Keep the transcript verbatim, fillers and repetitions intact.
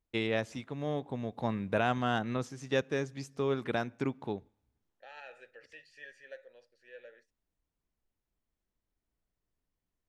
Eh, así como, como con drama. No sé si ya te has visto El Gran Truco. Ah, The Prestige, sí, sí la conozco, sí, ya la he visto.